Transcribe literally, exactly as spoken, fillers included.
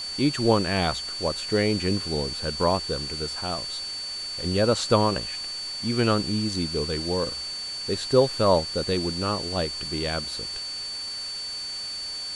Each one asked what strange influence had brought them to this house, and yet astonished, even uneasy though they were, they still felt that they would not like to be absent.